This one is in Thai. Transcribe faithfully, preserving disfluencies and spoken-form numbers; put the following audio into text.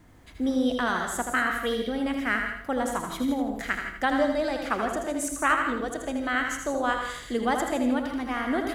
มีเอ่อสปาฟรีด้วยนะคะคนละสองชั่วโมงค่ะก็เลือกได้เลยค่ะว่าจะเป็นสครับหรือว่าจะเป็นมาร์คตัวหรือว่าจะเป็นนวดธรรมดานวด